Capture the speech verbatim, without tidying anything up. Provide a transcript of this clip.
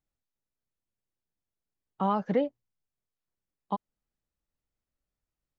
아, 그래?